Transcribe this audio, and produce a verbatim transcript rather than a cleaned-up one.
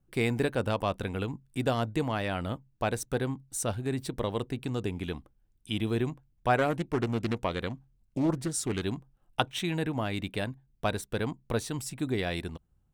കേന്ദ്രകഥാപാത്രങ്ങളും ഇതാദ്യമായാണ് പരസ്പരം സഹകരിച്ച് പ്രവർത്തിക്കുന്നതെങ്കിലും ഇരുവരും പരാതിപ്പെടുന്നതിനു പകരം ഊർജ്ജസ്വലരും അക്ഷീണരുമായിരിക്കാൻ പരസ്പരം പ്രശംസിക്കുകയായിരുന്നു.